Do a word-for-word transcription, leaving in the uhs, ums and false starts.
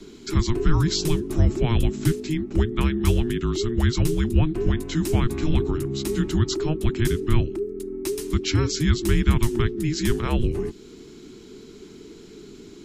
It has a very slim profile of fifteen point nine millimeters and weighs only one point two five kilograms due to its complicated build. The chassis is made out of magnesium alloy.